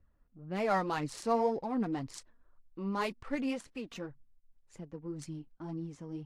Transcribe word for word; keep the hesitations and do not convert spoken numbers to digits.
"They are my sole ornaments, my prettiest feature," said the Woozy uneasily.